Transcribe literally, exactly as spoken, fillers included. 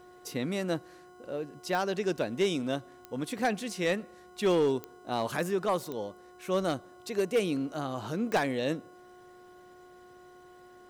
前面呢，呃，加的这个短电影呢，我们去看之前就啊，我孩子就告诉我说呢，这个电影啊很感人。